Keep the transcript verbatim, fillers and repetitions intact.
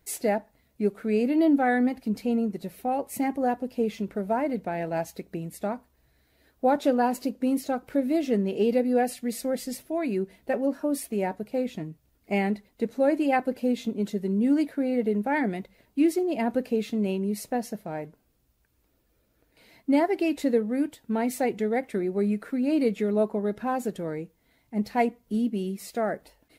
Step, you'll create an environment containing the default sample application provided by Elastic Beanstalk. Watch Elastic Beanstalk provision the A W S resources for you that will host the application, and deploy the application into the newly created environment using the application name you specified. Navigate to the root MySite directory where you created your local repository and type E B start.